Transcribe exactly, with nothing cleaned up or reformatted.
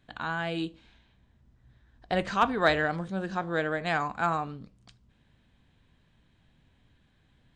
I, and a copywriter, I'm working with a copywriter right now, um,